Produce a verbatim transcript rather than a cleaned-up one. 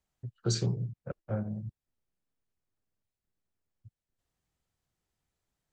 Tipo assim,